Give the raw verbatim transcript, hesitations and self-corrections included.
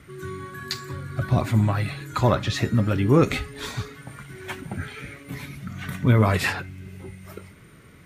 Apart from my collar just hitting the bloody work. We're right.